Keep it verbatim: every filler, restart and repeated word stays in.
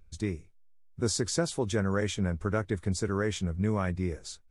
D. The successful generation and productive consideration of new ideas.